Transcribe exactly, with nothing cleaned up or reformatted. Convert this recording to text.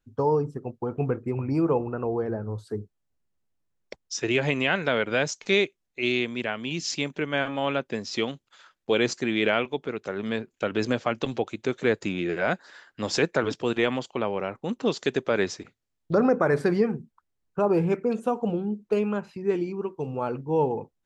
todo y se con- puede convertir en un libro o una novela, no sé. Sería genial. La verdad es que, eh, mira, a mí siempre me ha llamado la atención poder escribir algo, pero tal vez me, tal vez me falta un poquito de creatividad. No sé, tal vez podríamos colaborar juntos. ¿Qué te parece? No me parece bien. ¿Sabes? He pensado como un tema así de libro, como algo